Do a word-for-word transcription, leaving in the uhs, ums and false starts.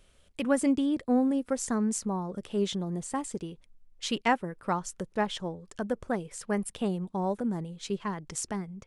It was indeed only for some small occasional necessity she ever crossed the threshold of the place whence came all the money she had to spend.